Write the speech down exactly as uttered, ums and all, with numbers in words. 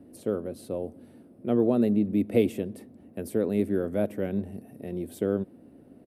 service. So number one, they need to be patient, and certainly if you're a veteran and you've served,